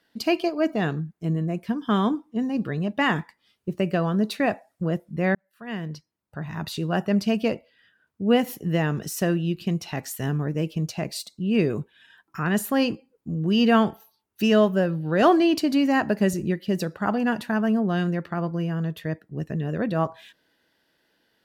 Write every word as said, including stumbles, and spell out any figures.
take it with them. And then they come home and they bring it back. If they go on the trip with their friend, perhaps you let them take it with them so you can text them or they can text you. Honestly, we don't feel the real need to do that because your kids are probably not traveling alone. They're probably on a trip with another adult.